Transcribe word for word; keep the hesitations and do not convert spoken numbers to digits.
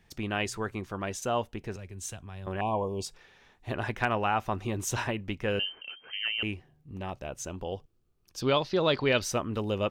It's be nice working for myself because I can set my own hours. And I kind of laugh on the inside because it's not that simple. So we all feel like we have something to live up